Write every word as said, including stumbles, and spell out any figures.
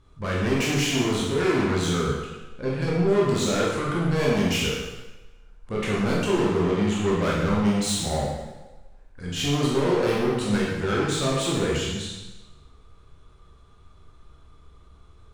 By nature she was very reserved and had no desire for companionship, but her mental abilities were by no means small, and she was well able to make various observations